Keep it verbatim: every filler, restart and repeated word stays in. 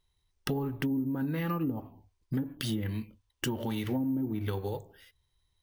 Pol dul ma neno lok me pyem tuko i rom me wi lobo